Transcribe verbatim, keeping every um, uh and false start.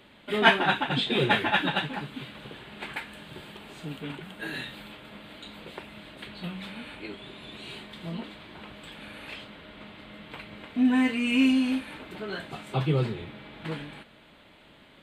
मेरी आपकी आवाज नहीं